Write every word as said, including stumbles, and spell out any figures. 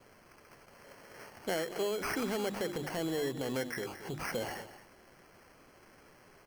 Alright, well let's see how much I contaminated my mercury. Let's uh,